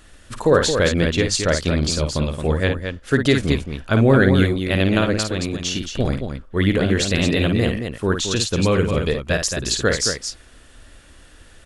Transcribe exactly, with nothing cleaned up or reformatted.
"Of course," cried Medea, striking himself on the forehead. "Forgive me. I'm worrying you, and am not explaining the chief point, where you'd understand in a minute, for it's just the motive of it that's the disgrace."